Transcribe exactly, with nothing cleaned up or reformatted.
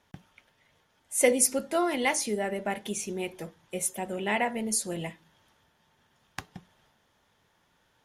Se disputó en la ciudad de Barquisimeto, estado Lara, Venezuela.